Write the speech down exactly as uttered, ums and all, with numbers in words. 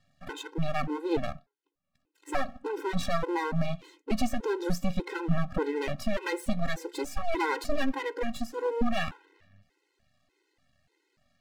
așa cum era bovina. Sau, în fond și a urmei, de ce să tot justificăm grupurile? Cele mai sigure succesiuni erau acelea în care procesorul murea.